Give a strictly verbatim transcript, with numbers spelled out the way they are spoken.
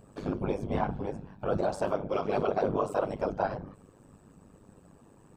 Police Bihar police रोजगार सेवक block level का भी बहुत सारा निकलता है।